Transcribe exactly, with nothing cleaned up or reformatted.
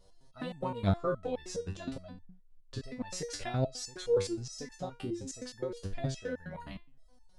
"I am wanting a herd boy," said the gentleman, "to take my six cows, six horses, six donkeys, and six goats to pasture every morning."